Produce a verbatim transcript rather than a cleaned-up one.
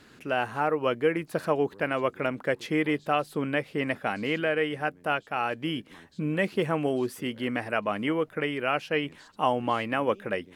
له هر وګړي څخه غوښتنه وکړم چې چیرې تاسو نښې نښانې لرئ حتی که عادي نښې هم اوسیږي مهرباني وکړئ راشئ او معاینه وکړئ